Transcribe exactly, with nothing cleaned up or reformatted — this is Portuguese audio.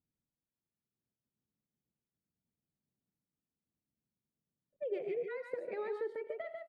Amiga, eu acho, eu acho até que deve